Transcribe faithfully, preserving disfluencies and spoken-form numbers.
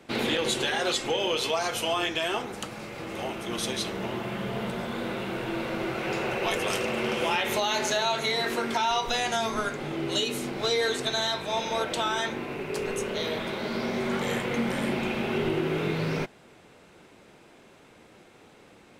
Field status quo as laps wind down. Go on, if you want to say something. White flag. White flag's out here for Kyle Vanover. Leaf Weir's going to have one more time. That's it.